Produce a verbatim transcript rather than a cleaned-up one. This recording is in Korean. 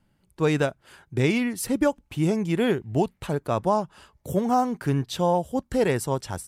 또 이다 내일 새벽 비행기를 못 탈까봐 공항 근처 호텔에서 잤어.